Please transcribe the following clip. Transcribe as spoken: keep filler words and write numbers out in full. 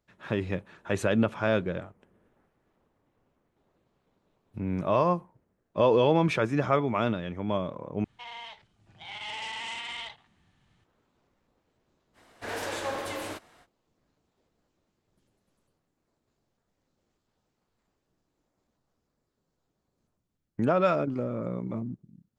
هي... هيساعدنا في حاجة يعني. مم، اه. اه هما مش عايزين يحاربوا معانا يعني، هما هم... لا لا لا.